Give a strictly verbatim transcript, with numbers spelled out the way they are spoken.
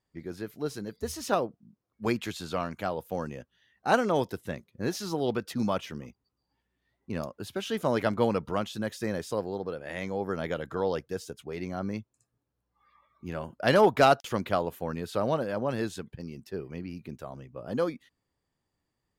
Because if, listen, if this is how waitresses are in California, I don't know what to think. And this is a little bit too much for me. You know, especially if I'm like, I'm going to brunch the next day and I still have a little bit of a hangover and I got a girl like this that's waiting on me. You know, I know Gott's from California, so I want to, I want his opinion too. Maybe he can tell me, but I know